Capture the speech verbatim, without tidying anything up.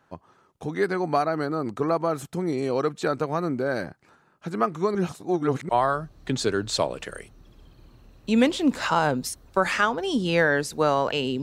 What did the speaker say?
거기에 대고 말하면은 글로벌 소통이 어렵지 않다고 하는데 하지만 그건 are considered solitary. You mentioned cubs. For how many years will a